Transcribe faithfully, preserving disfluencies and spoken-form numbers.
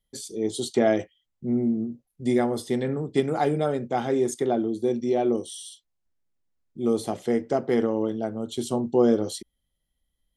esos que hay, digamos, tienen, tienen, hay una ventaja y es que la luz del día los, los afecta, pero en la noche son poderosos.